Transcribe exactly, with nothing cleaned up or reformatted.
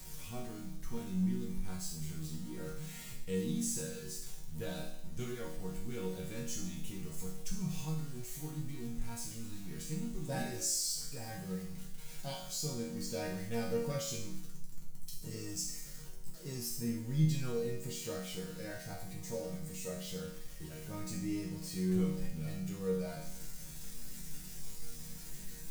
one hundred twenty million passengers a year, and he says that the airport will eventually cater for two hundred forty million passengers a year. Can you believe that? Is staggering. Absolutely staggering. Now the question is, is the regional infrastructure, the air traffic control infrastructure, yeah. going to be able to Good. endure that?